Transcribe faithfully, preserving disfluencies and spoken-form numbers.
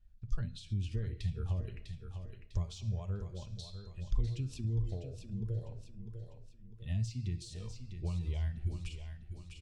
The prince, who was very tender-hearted, tender-hearted, brought some water at once and pushed it through a hole in the barrel. And as he did so, one of the iron hoops